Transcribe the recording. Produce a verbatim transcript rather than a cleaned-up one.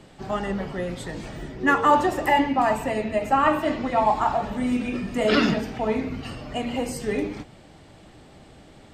on immigration. Now, I'll just end by saying this. I think we are at a really dangerous point in history.